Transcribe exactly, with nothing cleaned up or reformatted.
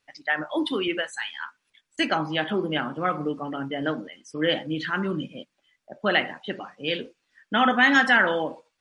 ဒီတိုင်းပဲအုပ်ချုပ်ရေးဘက်ဆိုင်ရာစစ်ကောင်စီကထုတ်သမျှကိုကျွန်တော်တို့ဘယ်လိုကောင်တောင်ပြန်လုပ်မလဲဆိုတဲ့အနေအထားမျိုးနဲ့ဖွဲ့လိုက်တာဖြစ်ပါတယ်လို့နောက်တစ်ပိုင်းကကြတော့